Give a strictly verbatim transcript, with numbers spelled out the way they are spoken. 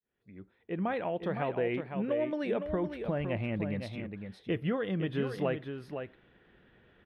It might alter, it might how, alter they how they normally approach normally playing approach a hand, playing against, a hand you. against you. If your image, if your is, like, is like